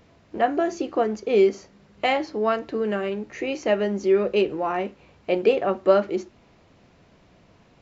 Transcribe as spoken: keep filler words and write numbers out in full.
Number sequence is S one two nine three seven zero eight Y and date of birth is